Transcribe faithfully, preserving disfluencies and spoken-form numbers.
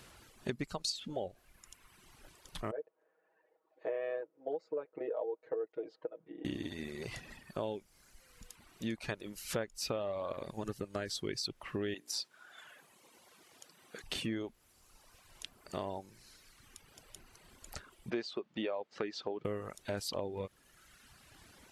it becomes small. Alright? And most likely our character is gonna be... Oh, you can in fact, uh, one of the nice ways to create a cube. Um, this would be our placeholder as our